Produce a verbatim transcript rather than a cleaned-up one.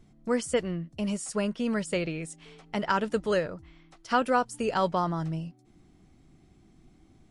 We're sittin' in his swanky Mercedes, and out of the blue, Tao drops the L-bomb on me.